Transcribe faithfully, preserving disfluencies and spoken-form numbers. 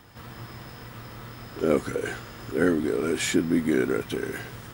Okay, there we go. That should be good right there.